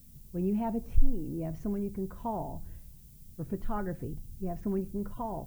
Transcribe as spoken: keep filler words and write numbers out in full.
When you have a team, you have someone you can call for photography, you have someone you can call